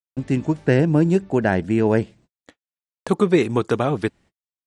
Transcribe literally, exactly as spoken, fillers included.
Bản tin quốc tế mới nhất của đài vê o a. Thưa quý vị, một tờ báo ở Việt